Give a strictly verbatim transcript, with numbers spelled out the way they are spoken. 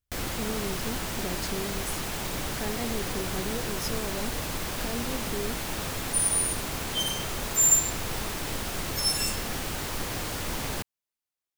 nyingi za kinyaatsi kandi ahaiguru hariyo eizooba kandi iguru